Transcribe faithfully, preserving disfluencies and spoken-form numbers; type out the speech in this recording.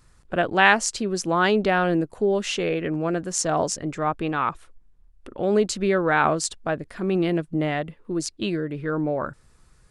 But at last he was lying down in the cool shade in one of the cells and dropping off, but only to be aroused by the coming in of Ned, who was eager to hear more.